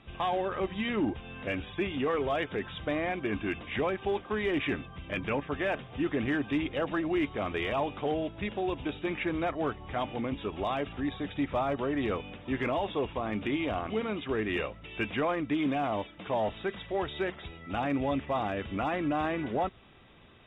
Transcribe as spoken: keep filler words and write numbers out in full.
Power of You and see your life expand into joyful creation. And don't forget, you can hear Dee every week on the Al Cole People of Distinction Network, compliments of Live three sixty-five Radio. You can also find Dee on Women's Radio. To join Dee now, call six four six, nine one five, nine nine one.